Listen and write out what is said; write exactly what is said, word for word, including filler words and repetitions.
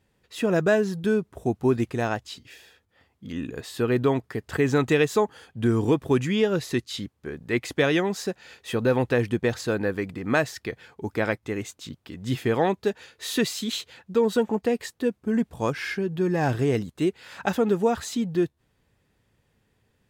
sur la base de propos déclaratifs. Il serait donc très intéressant de reproduire ce type d'expérience sur davantage de personnes avec des masques aux caractéristiques différentes, ceci dans un contexte plus proche de la réalité, afin de voir si de